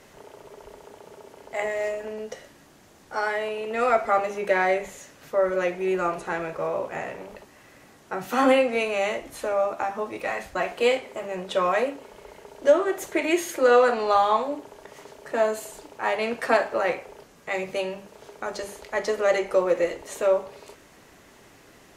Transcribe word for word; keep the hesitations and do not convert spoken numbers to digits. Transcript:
And I know I promised you guys for like really long time ago, and I'm finally doing it, so I hope you guys like it and enjoy. Though it's pretty slow and long because I didn't cut like anything. I'll just I just let it go with it. So